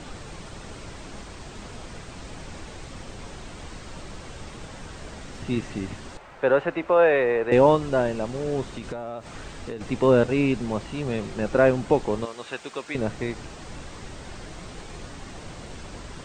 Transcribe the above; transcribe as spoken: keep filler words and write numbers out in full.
Sí, sí. Pero ese tipo de, de onda en la música, el tipo de ritmo, así me, me atrae un poco. No, no sé, ¿tú qué opinas? ¿Qué,